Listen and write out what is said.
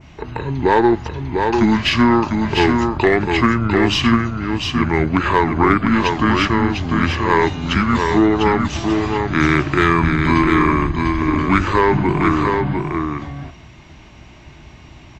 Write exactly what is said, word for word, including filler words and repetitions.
A lot of culture, of country music, you know, we have radio stations, we have T V programs, uh, and uh, we have, we have uh,